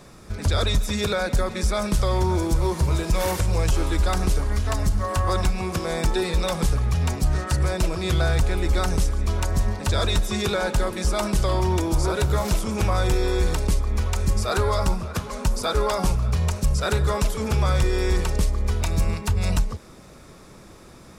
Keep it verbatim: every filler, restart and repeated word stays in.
Charity like a Bisanta, only know from my shoulder counter. Body movement, they know that. Spend money like elegance. Charity like a Bisanta, so they come to my aid. Sarewa, Sarewa, so they come to my aid.